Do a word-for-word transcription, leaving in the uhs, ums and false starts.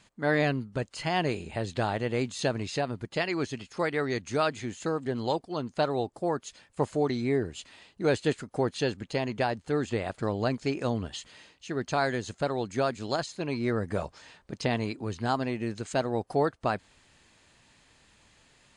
Marianne Battani has died at age seventy-seven. Battani was a Detroit area judge who served in local and federal courts for forty years. U S District Court says Battani died Thursday after a lengthy illness. She retired as a federal judge less than a year ago. Battani was nominated to the federal court by